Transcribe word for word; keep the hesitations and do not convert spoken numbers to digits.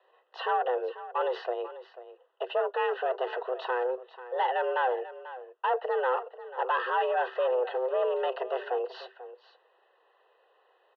Tell them, honestly, if you're going through a difficult time, let them know. Opening up about how you are feeling can really make a difference.